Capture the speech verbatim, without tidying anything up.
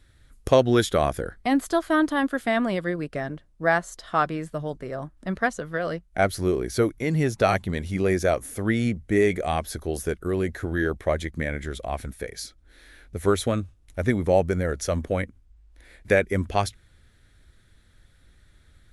Published author. And still found time for family every weekend. Rest, hobbies, the whole deal. Impressive, really. Absolutely. So in his document, he lays out three big obstacles that early career project managers often face. The first one, I think we've all been there at some point. That imposter